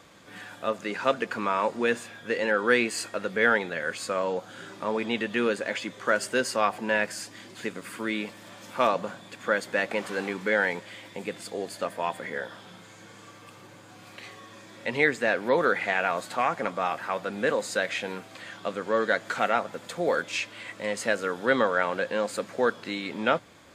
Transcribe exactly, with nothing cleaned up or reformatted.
of the hub to come out with the inner race of the bearing there. So all we need to do is actually press this off next, so we have a free hub to press back into the new bearing and get this old stuff off of here. And here's that rotor hat I was talking about, how the middle section of the rotor got cut out with the torch, and it has a rim around it, and it'll support the nut